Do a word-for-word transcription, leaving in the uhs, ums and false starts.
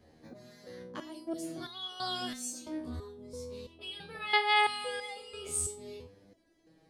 I was lost in love's embrace.